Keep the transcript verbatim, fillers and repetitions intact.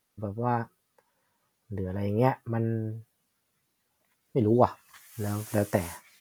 แบบว่า หรืออะไรอย่างเงี้ย มัน ไม่รู้ว่ะ แล้ว แล้วแต่